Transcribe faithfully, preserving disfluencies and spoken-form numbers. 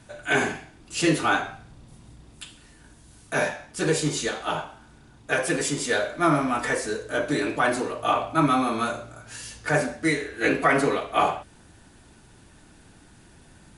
呃、宣传，哎，这个信息啊啊，呃，这个信息啊，慢慢慢开始呃被人关注了啊，慢慢慢慢开始被人关注了啊。